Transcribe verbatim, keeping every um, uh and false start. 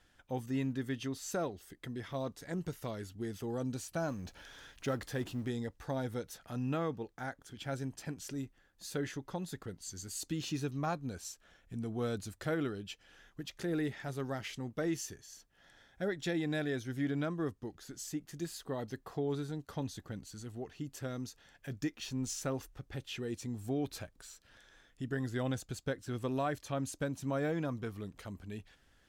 of the individual self. It can be hard to empathise with or understand, drug taking being a private, unknowable act which has intensely social consequences, a species of madness, in the words of Coleridge, which clearly has a rational basis. Eric J. Yaneli has reviewed a number of books that seek to describe the causes and consequences of what he terms addiction's self-perpetuating vortex. He brings the honest perspective of a lifetime spent in my own ambivalent company,